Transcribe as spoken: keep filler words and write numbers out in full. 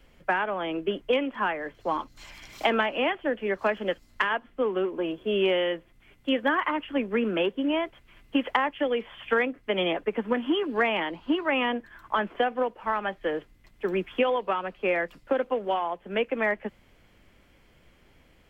battling the entire swamp. And my answer to your question is absolutely. He is. He's not actually remaking it. He's actually strengthening it, because when he ran, he ran on several promises to repeal Obamacare, to put up a wall, to make America